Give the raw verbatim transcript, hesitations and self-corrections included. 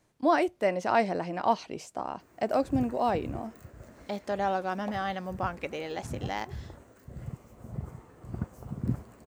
Mua itteeni se aihe lähinnä ahdistaa. Että onko mä niinku ainoa? Ei todellakaan. Mä menen aina mun pankkitilille silleen